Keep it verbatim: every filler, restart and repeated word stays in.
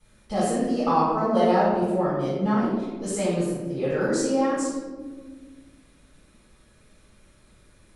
Doesn't the opera let out before midnight, the same as the theaters? He asked.